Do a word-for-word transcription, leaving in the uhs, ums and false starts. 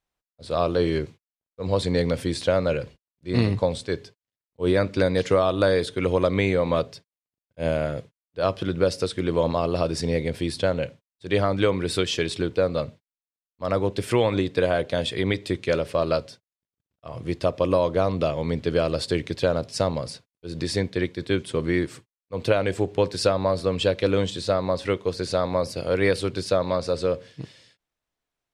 Alltså alla är ju, de har sin egna fystränare. Det är mm. inte konstigt. Och egentligen, jag tror alla skulle hålla med om att eh, det absolut bästa skulle vara om alla hade sin egen fystränare. Så det handlar ju om resurser i slutändan. Man har gått ifrån lite det här kanske, i mitt tycke i alla fall, att ja, vi tappar laganda om inte vi alla styrketränar tillsammans. Det ser inte riktigt ut så. Vi, de tränar ju fotboll tillsammans, de käkar lunch tillsammans, frukost tillsammans, resor tillsammans. Alltså,